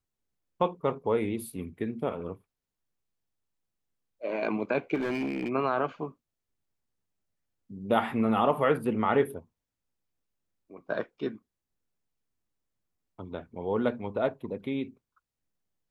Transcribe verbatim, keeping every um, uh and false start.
فكر كويس يمكن تعرف. آه، متأكد إن أنا أعرفه. ده احنا نعرفه عز المعرفة. متأكد. لا، ما بقول لك متأكد أكيد.